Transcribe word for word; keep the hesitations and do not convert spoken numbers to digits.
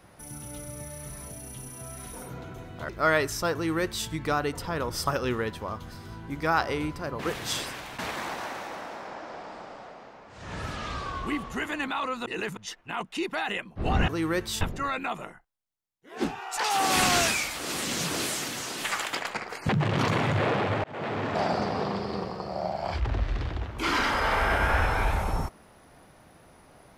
Alright, Slightly Rich, you got a title. Slightly Rich, wow. You got a title. Rich. We've driven him out of the village. Now keep at him. One Slightly Rich after another.